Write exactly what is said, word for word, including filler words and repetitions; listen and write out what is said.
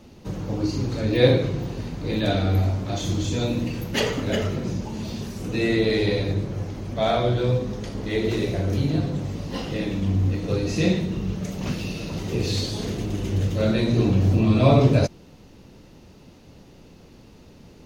como hiciste ayer, en la asunción de Pablo y de Carolina en el Códice. Es realmente un, un honor.